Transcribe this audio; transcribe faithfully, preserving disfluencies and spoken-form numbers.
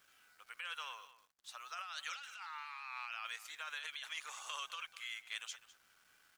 Lo primero de todo, saludar a Yolanda, la vecina de mi amigo Torqui, que no sé,